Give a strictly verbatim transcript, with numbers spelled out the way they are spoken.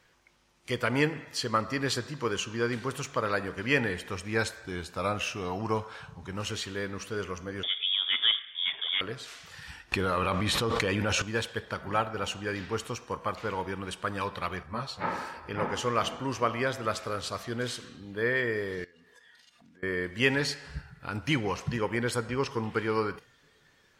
que también se mantiene ese tipo de subida de impuestos para el año que viene. Estos días estarán seguro, aunque no sé si leen ustedes los medios que habrán visto que hay una subida espectacular de la subida de impuestos por parte del Gobierno de España otra vez más en lo que son las plusvalías de las transacciones de, de bienes antiguos, digo bienes antiguos con un periodo de